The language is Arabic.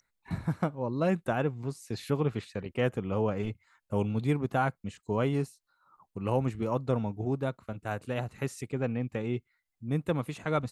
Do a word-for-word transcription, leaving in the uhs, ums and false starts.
والله انت عارف، بص الشغل في الشركات اللي هو ايه، لو المدير بتاعك مش كويس واللي هو مش بيقدر مجهودك، فانت هتلاقي هتحس كده ان انت ايه، ان انت مفيش حاجة